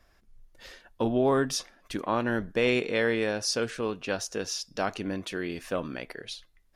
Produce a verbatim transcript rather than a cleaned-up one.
Awards to honor Bay Area social justice documentary filmmakers.